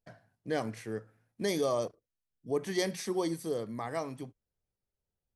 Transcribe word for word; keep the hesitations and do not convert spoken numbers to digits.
那样吃。那个我之前吃过一次，马上就